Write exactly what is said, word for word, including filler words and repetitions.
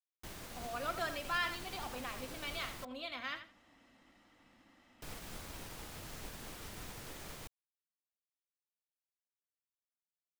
อ๋อแล้วเดินในบ้านนี่ไม่ได้ออกไปไหนเลยใช่ไหมเนี่ยตรงนี้เนี่ยฮะ